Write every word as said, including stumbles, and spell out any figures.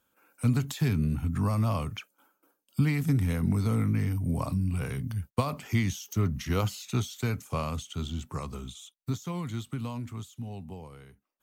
and the tin had run out, leaving him with only one leg. But he stood just as steadfast as his brothers. The soldiers belonged to a small boy.